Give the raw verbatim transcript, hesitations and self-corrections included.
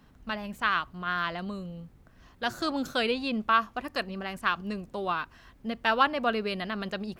แมลงสาบมาแล้วมึงแล้วคือมึงเคยได้ยินปะว่าถ้าเกิดมีแมลงสาบหนึ่งตัวในแปลว่าในบริเวณนั้นน่ะมันจะมีอีก